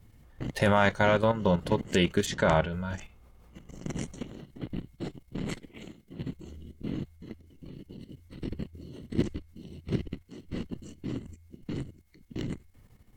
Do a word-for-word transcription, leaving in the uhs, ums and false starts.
手前からどんどん取っていくしかあるまい。